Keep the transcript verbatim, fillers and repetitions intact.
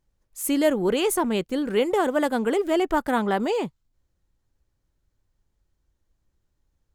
சிலர் ஒரே சமயத்தில் ரெண்டு அலுவலகங்களில் வேலை பார்க்கறாங்களாமே...